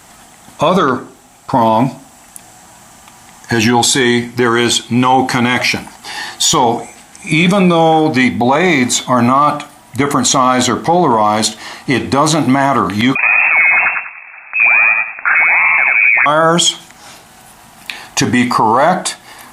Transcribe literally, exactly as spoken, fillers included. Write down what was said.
other prong, as you'll see, there is no connection. So even though the blades are not different size or polarized, it doesn't matter. You wires to be correct,